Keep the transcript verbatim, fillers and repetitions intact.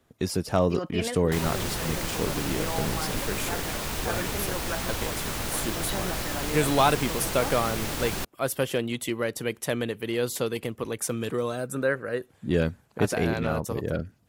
is to tell the, your story, not just to make a short video. That makes sense. For sure. Super smart. There's a lot of people stuck on, like, especially on YouTube, right, to make ten minute videos so they can put like some mid-roll ads in there, right? Yeah, it's eight now, but yeah.